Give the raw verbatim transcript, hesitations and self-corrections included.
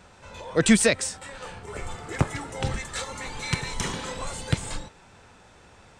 Or two six.